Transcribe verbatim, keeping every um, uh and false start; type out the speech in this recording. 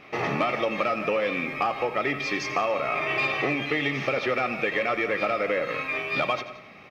Marlon Brando en Apocalipsis ahora. Un film impresionante que nadie dejará de ver. La más